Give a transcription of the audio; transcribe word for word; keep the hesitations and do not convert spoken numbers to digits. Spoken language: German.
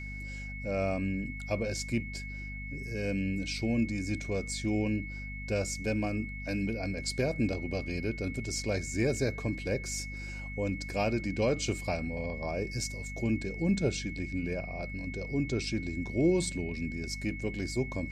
Ähm, aber es gibt ähm, schon die Situation, dass wenn man ein, mit einem Experten darüber redet, dann wird es gleich sehr, sehr komplex. Und gerade die deutsche Freimaurerei ist aufgrund der unterschiedlichen Lehrarten und der unterschiedlichen Großlogen, die es gibt, wirklich so komplex,